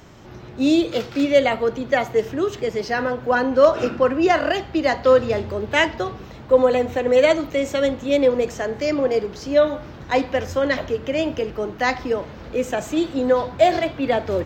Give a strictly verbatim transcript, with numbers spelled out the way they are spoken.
Y expide las gotitas de flush, que se llaman cuando es por vía respiratoria el contacto. Como la enfermedad, ustedes saben, tiene un exantema, una erupción, hay personas que creen que el contagio es así y no, es respiratorio.